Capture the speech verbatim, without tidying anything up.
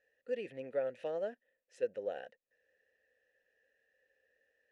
"Good evening, grandfather," said the lad.